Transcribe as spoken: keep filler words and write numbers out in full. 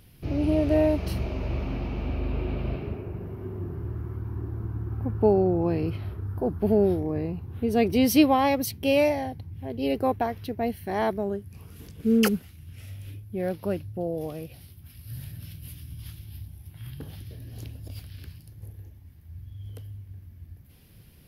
You hear that? Good boy. Good boy. He's like, do you see why I'm scared? I need to go back to my family. Mm. You're a good boy.